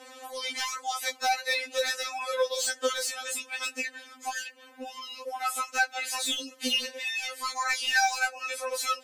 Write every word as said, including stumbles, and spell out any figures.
Modificar o afectar territorios de uno de los dos sectores, sino que simplemente fue una falta de actualización que el fuego regeneradora con una información